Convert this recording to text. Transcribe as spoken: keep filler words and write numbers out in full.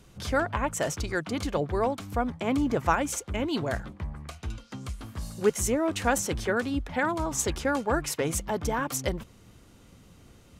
secure access to your digital world from any device, anywhere. With Zero Trust Security, Parallels Secure Workspace adapts and